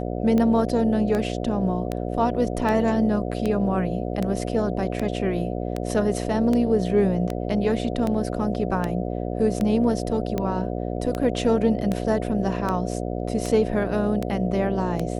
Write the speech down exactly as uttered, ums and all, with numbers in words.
Minamoto no Yoshitomo fought with Taira no Kiyomori and was killed by treachery, so his family was ruined, and Yoshitomo's concubine, whose name was Tokiwa, took her children and fled from the house to save her own and their lives.